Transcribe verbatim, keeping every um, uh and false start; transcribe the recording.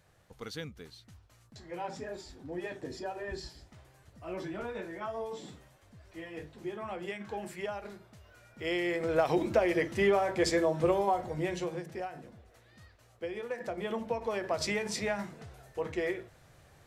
Los presentes. Gracias muy especiales a los señores delegados que tuvieron a bien confiar en la junta directiva que se nombró a comienzos de este año. Pedirles también un poco de paciencia porque